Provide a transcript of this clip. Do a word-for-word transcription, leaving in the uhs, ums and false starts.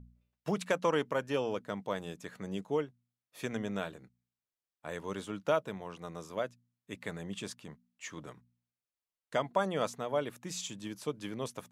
Путь, который проделала компания Технониколь, феноменален, а его результаты можно назвать экономическим чудом. Компанию основали в тысяча девятьсот девяносто